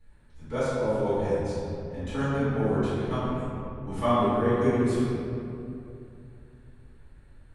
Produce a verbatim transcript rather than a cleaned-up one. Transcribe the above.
The best buffalo heads and turned them over to the company, who found a very good use for them.